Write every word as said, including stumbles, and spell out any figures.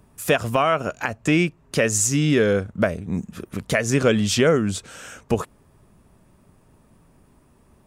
ferveur athée quasi, euh, ben, quasi religieuse pour